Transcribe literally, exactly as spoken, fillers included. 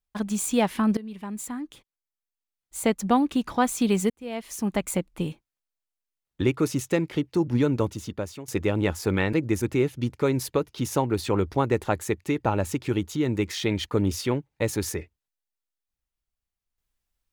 d'ici à fin deux mille vingt-cinq? Cette banque y croit si les E T F sont acceptés. L'écosystème crypto bouillonne d'anticipation ces dernières semaines avec des E T F Bitcoin Spot qui semblent sur le point d'être acceptés par la Securities and Exchange Commission, S E C.